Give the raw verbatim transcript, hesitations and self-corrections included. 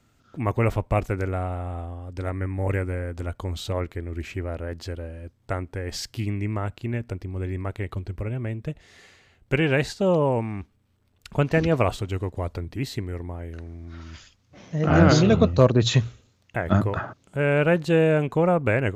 Ma quello fa parte della, della memoria de, della console, che non riusciva a reggere tante skin di macchine, tanti modelli di macchine contemporaneamente. Per il resto, quanti anni avrà sto gioco qua? Tantissimi ormai. Un... È del duemilaquattordici. Ecco, ah. eh, regge ancora bene.